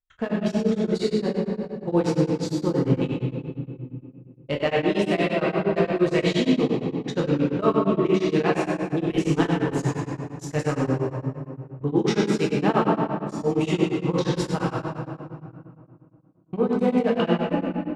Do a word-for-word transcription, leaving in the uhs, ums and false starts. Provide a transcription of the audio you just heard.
Capisco che poi si storia di e da vista che da cosa è uscito, чтобы никто не лишний раз не присматривался, сказал он. Глушит сигнал с помощью волшебства. Мой дядя